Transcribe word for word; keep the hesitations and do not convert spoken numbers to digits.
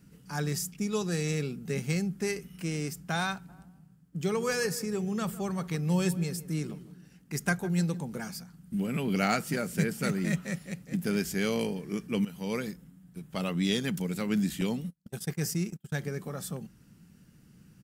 al estilo de él, de gente que está, yo lo voy a decir en una forma que no es mi estilo, que está comiendo con grasa. Bueno, gracias César y, y te deseo lo mejor para bienes por esa bendición. Yo sé que sí, tú sabes que de corazón.